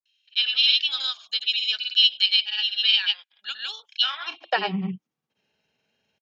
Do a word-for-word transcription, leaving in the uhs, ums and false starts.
El making of del videoclip de Caribbean Blue.